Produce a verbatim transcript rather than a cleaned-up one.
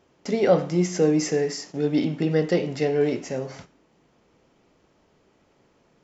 Three of these services will be implemented in January itself.